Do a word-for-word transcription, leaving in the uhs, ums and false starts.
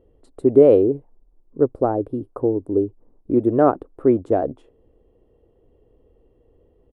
"Today," replied he coldly, "you do not prejudge."